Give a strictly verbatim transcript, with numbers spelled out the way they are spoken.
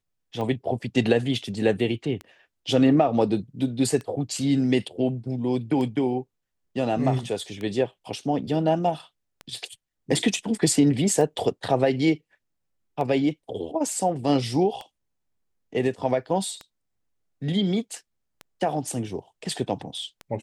J'ai envie de profiter de la vie, je te dis la vérité. J'en ai marre, moi, de, de, de cette routine, métro, boulot, dodo. Il y en a marre, tu Hmm. vois ce que je veux dire? Franchement, il y en a marre. Est-ce que tu trouves que c'est une vie, ça, de tra- travailler, travailler trois cent vingt jours et d'être en vacances, limite quarante-cinq jours? Qu'est-ce que tu en penses?